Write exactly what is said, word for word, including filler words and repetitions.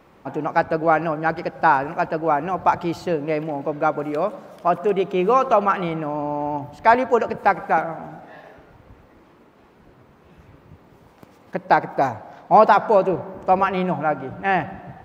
Tu nak kata guano penyakit ketal, nak kata guano pak kisah demo kau berapa dia. Lepas tu dikira tau mak nino. Sekali pun dok ketal-ketal. Ketal-ketal. Oh tak apa tu, tau mak nino lagi. Eh.